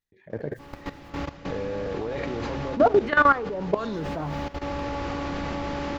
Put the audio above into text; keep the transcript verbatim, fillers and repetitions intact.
في حياتك، آه، ولكن يفضل. No be that why dem born you, sir.